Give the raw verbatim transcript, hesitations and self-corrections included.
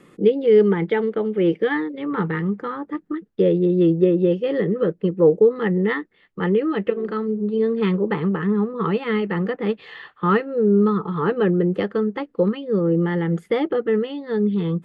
Nếu như mà trong công việc á, nếu mà bạn có thắc mắc về về về về, về cái lĩnh vực nghiệp vụ của mình á, mà nếu mà trong công ngân hàng của bạn bạn không hỏi ai, bạn có thể hỏi hỏi mình mình cho contact của mấy người mà làm sếp ở bên mấy ngân hàng